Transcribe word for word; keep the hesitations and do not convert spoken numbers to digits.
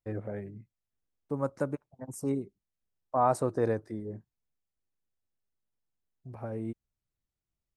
ए भाई, तो मतलब ये ऐसे ही पास होते रहती है भाई।